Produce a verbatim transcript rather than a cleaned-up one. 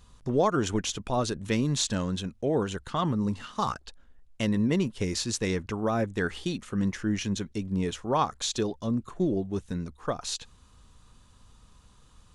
The waters which deposit vein stones and ores are commonly hot, and in many cases they have derived their heat from intrusions of igneous rocks still uncooled within the crust.